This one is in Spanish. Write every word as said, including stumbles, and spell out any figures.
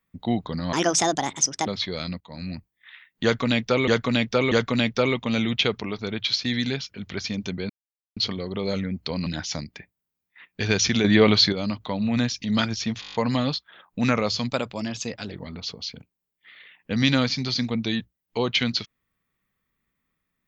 cuco, ¿no? Algo usado para asustar al ciudadano común. Y al conectarlo, y al conectarlo, y al conectarlo con la lucha por los derechos civiles, el presidente Benson logró darle un tono amenazante. Es decir, le dio a los ciudadanos comunes y más desinformados una razón para oponerse a la igualdad social. En mil novecientos cincuenta y ocho, en su